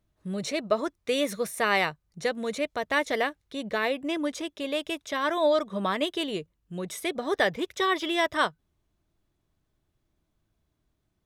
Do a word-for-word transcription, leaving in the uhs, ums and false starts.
मुझे बहुत तेज गुस्सा आया जब मुझे पता चला कि गाइड ने मुझे किले के चारों ओर घुमाने के लिए मुझसे बहुत अधिक चार्ज लिया था।